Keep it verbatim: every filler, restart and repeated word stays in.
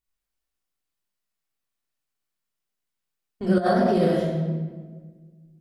Глава первая.